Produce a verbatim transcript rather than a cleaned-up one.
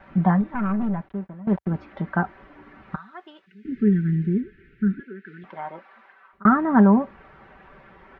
நல்ல ஆடி லக்கேஜ் எல்லாம் எடுத்து வச்சுட்டு இருக்கா. ஆதி ரூமுக்குள்ள வந்து மகர்வை கவனிக்கிறாரு. ஆனாலும்